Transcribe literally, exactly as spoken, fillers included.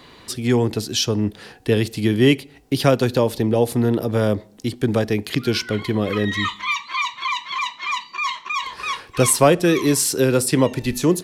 Regierung, das ist schon der richtige Weg. Ich halte euch da auf dem Laufenden, aber ich bin weiterhin kritisch beim Thema L N G. Das zweite ist äh, das Thema Petitions